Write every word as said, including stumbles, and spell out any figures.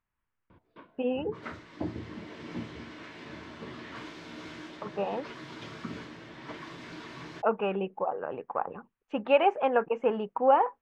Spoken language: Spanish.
Sí, ok. Ok, licualo, licualo. Si quieres, en lo que se licúa,